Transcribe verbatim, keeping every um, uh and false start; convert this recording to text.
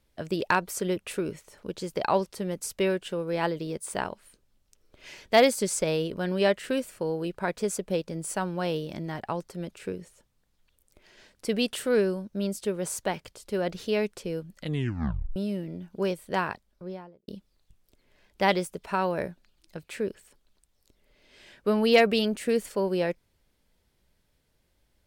of the absolute truth, which is the ultimate spiritual reality itself. That is to say, when we are truthful, we participate in some way in that ultimate truth. To be true means to respect, to adhere to, and commune with that reality. That is the power of truth. When we are being truthful, we are